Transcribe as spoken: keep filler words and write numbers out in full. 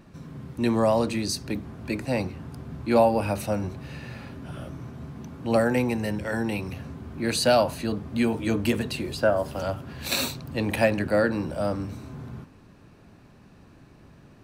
Numerology is a big, big thing. You all will have fun um, learning and then earning yourself. You'll you'll you'll give it to yourself uh, in kindergarten. Um,